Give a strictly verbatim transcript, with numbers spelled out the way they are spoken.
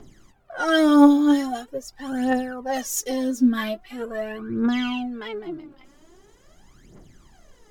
Oh, I love this pillow. This is my pillow. Mine, mine, mine, mine, mine.